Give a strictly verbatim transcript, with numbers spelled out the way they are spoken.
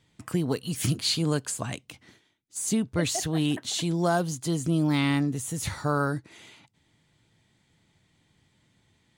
exactly what you think she looks like. Super sweet. She loves Disneyland. This is her.